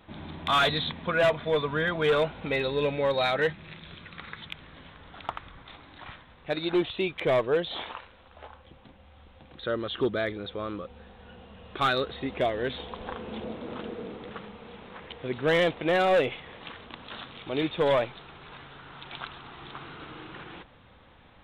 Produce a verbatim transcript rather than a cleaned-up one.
I just put it out before the rear wheel, made it a little more louder. Had to get new seat covers. Sorry, my school bag's in this one, but pilot seat covers. For the grand finale, my new toy.